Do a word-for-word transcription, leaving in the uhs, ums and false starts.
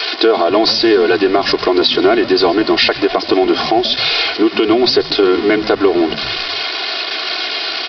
a lancé la démarche au plan national et désormais dans chaque département de France, nous tenons cette même table ronde.